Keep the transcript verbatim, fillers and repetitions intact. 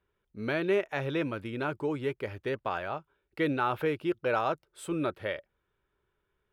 میں نے اہلِ مدینہ کو یہ کہتے پایا کہ نافع کی قراءت سنت ہے۔